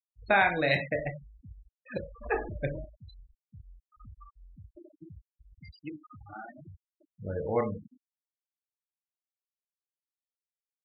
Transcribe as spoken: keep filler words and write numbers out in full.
สร้างแหละไลออน